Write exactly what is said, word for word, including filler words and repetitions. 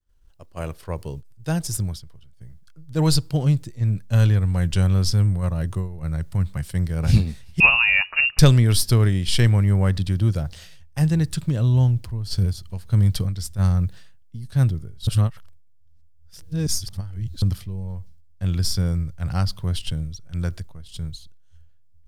a pile of rubble. That is the most important thing. There was a point in earlier in my journalism where I go and I point my finger and tell me your story. Shame on you. Why did you do that? And then it took me a long process of coming to understand you can't do this. This on the floor and listen and ask questions and let the questions